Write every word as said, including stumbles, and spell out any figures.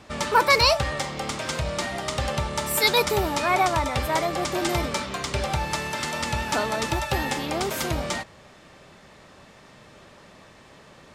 またね。すべてはわらわのざるごとなる。可愛がってあげようさ。